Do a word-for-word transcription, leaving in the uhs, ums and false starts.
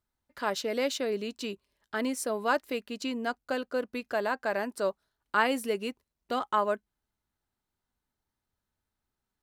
खाशेले शैलीची आनी संवादफेकीची नक्कल करपी कलाकारांचो आयज लेगीत तो आव